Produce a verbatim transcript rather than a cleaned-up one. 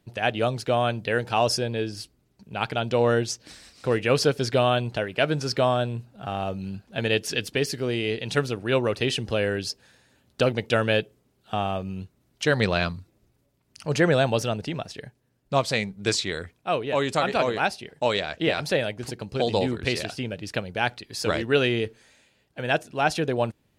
Thad Young's gone. Darren Collison is knocking on doors. Corey Joseph is gone. Tyreek Evans is gone. Um, I mean, it's it's basically, in terms of real rotation players, Doug McDermott. Um, Jeremy Lamb. Oh, Jeremy Lamb wasn't on the team last year. No, I'm saying this year. Oh, yeah. Oh, you're talking, I'm talking oh, last year. Oh, yeah, yeah. Yeah, I'm saying like it's a completely Holdovers, new Pacers yeah. team that he's coming back to. So right. we really, I mean, that's last year they won